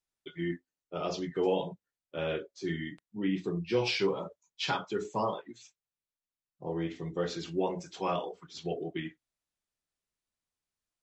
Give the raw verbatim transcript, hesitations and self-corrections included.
view uh, as we go on uh, to read from Joshua chapter five. I'll read from verses one to twelve, which is what we'll be